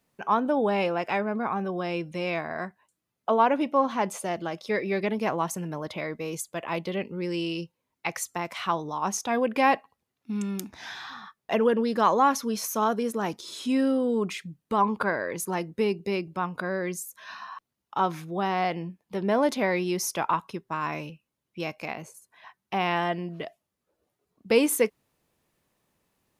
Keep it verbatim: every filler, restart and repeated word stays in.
On the way, like, I remember on the way there, a lot of people had said, like, "You're you're gonna get lost in the military base," but I didn't really expect how lost I would get. Mm. And when we got lost, we saw these, like, huge bunkers, like, big, big bunkers of when the military used to occupy Vieques, and basic